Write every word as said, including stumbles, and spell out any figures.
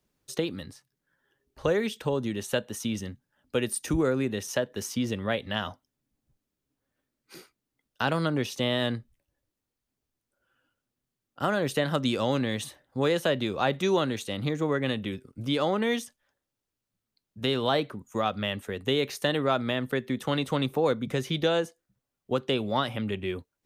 statements. Players told you to set the season, but it's too early to set the season right now. I don't understand. I don't understand how the owners... Well, yes, I do. I do understand. Here's what we're going to do. The owners, they like Rob Manfred. They extended Rob Manfred through twenty twenty-four because he does what they want him to do.